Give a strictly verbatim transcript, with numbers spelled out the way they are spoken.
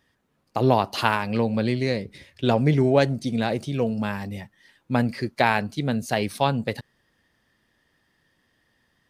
ตลอดทางลงมาเรื่อยๆเราไม่รู้ว่าจริงๆแล้วไอ้ที่ลงมาเนี่ยมันคือการที่มันไซฟอนไป